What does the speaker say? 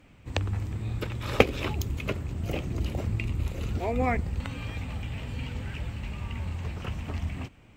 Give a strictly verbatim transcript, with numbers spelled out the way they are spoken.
One more.